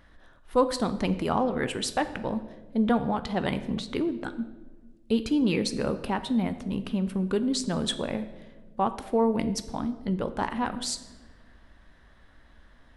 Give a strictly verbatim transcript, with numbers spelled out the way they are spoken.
Folks don't think the Olivers respectable and don't want to have anything to do with them. Eighteen years ago, Captain Anthony came from goodness knows where, bought the Four Winds Point, and built that house.